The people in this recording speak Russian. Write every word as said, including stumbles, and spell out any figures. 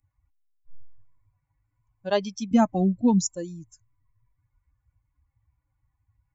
Ради тебя пауком стоит.